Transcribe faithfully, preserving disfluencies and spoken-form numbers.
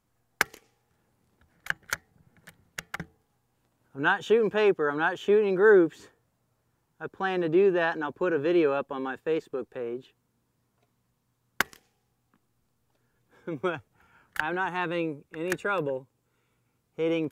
I'm not shooting paper, I'm not shooting in groups. I plan to do that, and I'll put a video up on my Facebook page. But I'm not having any trouble hitting